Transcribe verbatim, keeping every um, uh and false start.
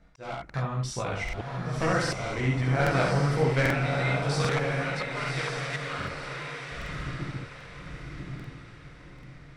dot com slash first. Uh, we do have that wonderful vanity, just like